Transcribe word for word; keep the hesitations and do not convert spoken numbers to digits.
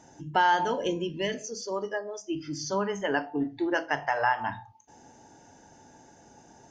participado en diversos órganos difusores de la cultura catalana.